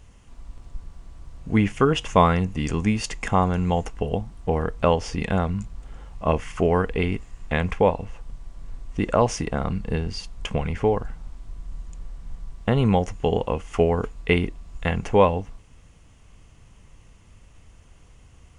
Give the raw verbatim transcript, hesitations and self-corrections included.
We first find the least common multiple, or L C M, of four, eight, and twelve. The L C M is twenty-four. Any multiple of four, eight, and twelve